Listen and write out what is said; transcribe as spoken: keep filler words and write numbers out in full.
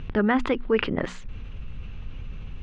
Domestic wickedness.